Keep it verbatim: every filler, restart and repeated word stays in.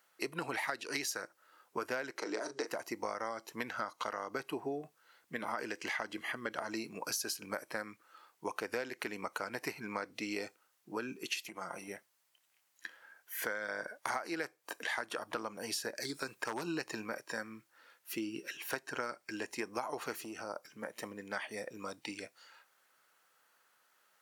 ابنه الحاج عيسى، وذلك لعدة اعتبارات، منها قرابته من عائلة الحاج محمد علي مؤسس المأتم، وكذلك لمكانته المادية والاجتماعية. فعائلة الحاج عبد الله بن عيسى أيضا تولت المأتم في الفترة التي ضعف فيها المأتم من الناحية المادية.